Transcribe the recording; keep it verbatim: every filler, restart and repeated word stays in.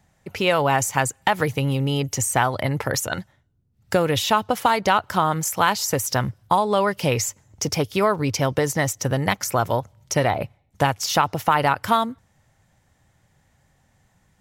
P O S has everything you need to sell in person. Go to shopify.com slash system, all lowercase, to take your retail business to the next level today. That's shopify dot com.